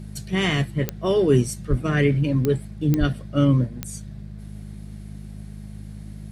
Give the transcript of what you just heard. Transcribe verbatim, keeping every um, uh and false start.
His path had always provided him with enough omens.